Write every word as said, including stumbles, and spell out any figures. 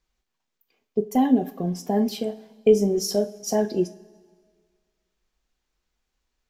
The town of Constantia is in the southeast.